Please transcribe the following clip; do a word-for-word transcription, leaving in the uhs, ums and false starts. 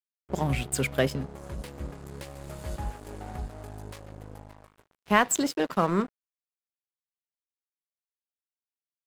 Branche zu sprechen. Herzlich willkommen